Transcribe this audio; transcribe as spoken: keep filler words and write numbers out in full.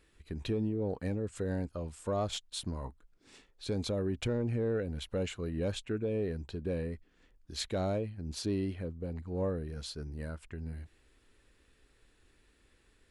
continual interference of frost smoke. Since our return here, and especially yesterday and today, the sky and sea have been glorious in the afternoon.